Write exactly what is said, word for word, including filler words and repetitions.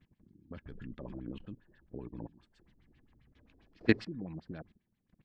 başka türlü davranıyorsun. O uygun olmaz. İsteksiz olması lazım.